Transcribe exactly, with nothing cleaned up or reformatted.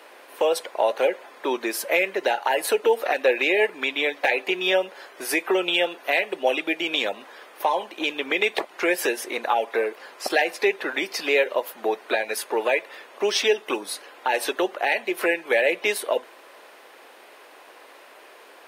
first authored. To this end, the isotope and the rare mineral titanium, zirconium and molybdenum found in minute traces in outer sliced rich layer of both planets provide crucial clues. Isotope and different varieties of